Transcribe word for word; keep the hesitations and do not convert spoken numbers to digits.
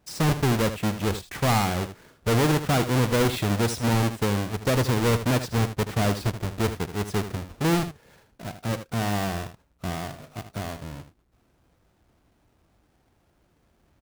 something that you just tried. But we're going to try innovation this month, and if that doesn't work next month, we'll try something different. It's a complete uh, uh, uh, um,